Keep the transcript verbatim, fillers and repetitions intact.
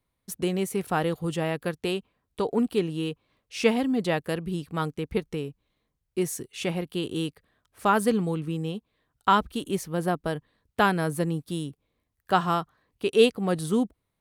دینے سے فارغ ہو جایا کرتے تو ان کے لیے شہر میں جا کر بھیک مانگتے پھرتے اس شہر کے ایک فاضل مولوی نے آپ کی اس وضع پر طعنہ زنی کی کہا کہ ایک مجذوب